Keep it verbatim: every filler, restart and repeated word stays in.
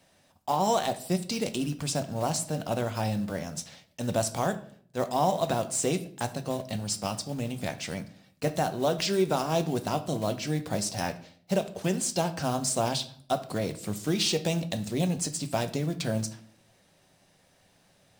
All at fifty to eighty percent less than other high-end brands. And the best part? They're all about safe, ethical, and responsible manufacturing. Get that luxury vibe without the luxury price tag. Hit up quince.com slash upgrade for free shipping and three sixty-five day returns.